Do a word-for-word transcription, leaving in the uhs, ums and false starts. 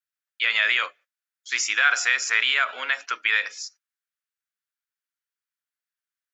Y añadió: suicidarse sería una estupidez.